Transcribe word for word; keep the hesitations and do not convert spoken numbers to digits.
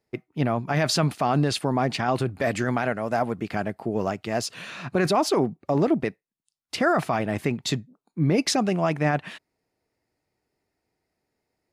It, you know, I have some fondness for my childhood bedroom. I don't know. That would be kind of cool, I guess. But it's also a little bit terrifying, I think, to make something like that